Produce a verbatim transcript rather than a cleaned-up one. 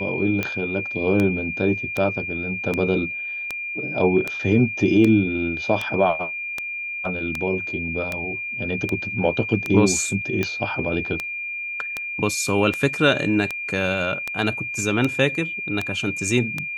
او ايه اللي خلاك تغير المنتاليتي بتاعتك اللي انت بدل، او فهمت ايه الصح بقى عن البالكينج بقى و... يعني انت كنت معتقد ايه بص وفهمت ايه الصح بعد كده؟ بص هو الفكرة انك آه، انا كنت زمان فاكر انك عشان تزيد